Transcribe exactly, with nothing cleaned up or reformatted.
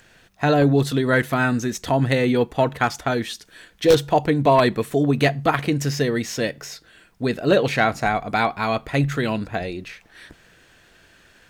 Hello Waterloo Road fans, it's Tom here, your podcast host, just popping by before we get back into Series six with a little shout out about our Patreon page.